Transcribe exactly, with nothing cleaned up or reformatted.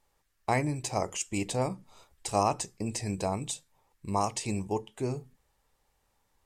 Einen Tag später trat Intendant Martin Wuttke